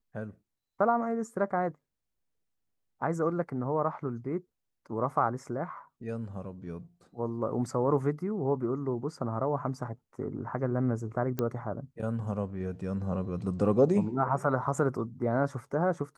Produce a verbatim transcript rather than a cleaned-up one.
حلو. طلع معايا ديستراك عادي. عايز اقول لك ان هو راح له البيت ورفع عليه سلاح. يا نهار ابيض. والله ومصوره فيديو وهو بيقول له بص انا هروح امسح الت- الحاجه اللي انا نزلتها عليك دلوقتي حالا. يا نهار ابيض، يا نهار ابيض للدرجه دي. والله حصلت حصلت قد- يعني انا شفتها شفت